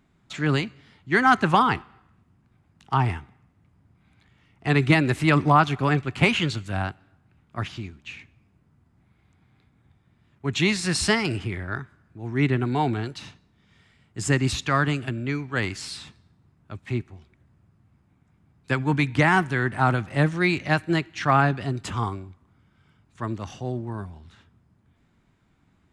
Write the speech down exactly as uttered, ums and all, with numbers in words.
really, you're not the vine. I am. And again, the theological implications of that are huge. What Jesus is saying here, we'll read in a moment, is that he's starting a new race of people that will be gathered out of every ethnic tribe and tongue from the whole world.